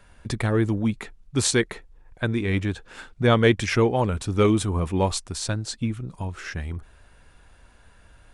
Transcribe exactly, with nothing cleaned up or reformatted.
to carry the weak, the sick, and the aged. They are made to show honor to those who have lost the sense even of shame.